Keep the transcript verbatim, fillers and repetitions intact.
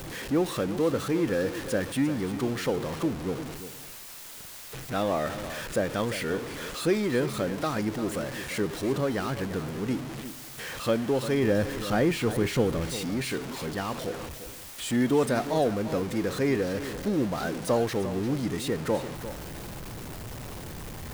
有很多的黑人在军营中受到重用。然而，在当时，黑人很大一部分是葡萄牙人的奴隶，很多黑人还是会受到歧视和压迫。许多在澳门等地的黑人不满遭受奴役的现状。